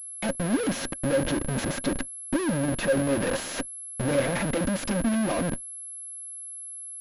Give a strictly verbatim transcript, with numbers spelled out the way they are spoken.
Yes, Reggie insisted. You tell me this. Where have they been stealing on?